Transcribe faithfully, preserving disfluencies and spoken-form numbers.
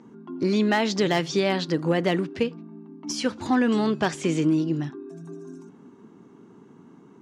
L'image de la Vierge de Guadalupe surprend le monde par ses énigmes.